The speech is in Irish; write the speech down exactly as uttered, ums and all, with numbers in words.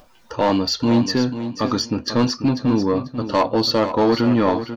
Tá na smaointe agus na tionscnamh nua atá os ar gcomhair inniu